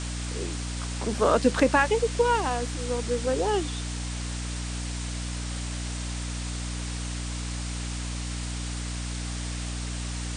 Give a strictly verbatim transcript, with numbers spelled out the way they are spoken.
Enfin, te préparer quoi à ce genre de voyage.